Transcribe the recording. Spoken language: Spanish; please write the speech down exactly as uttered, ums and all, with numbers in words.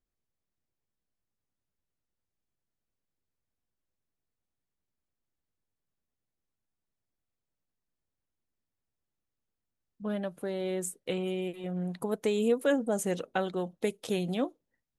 Bueno, pues eh, como te dije, pues va a ser algo pequeño.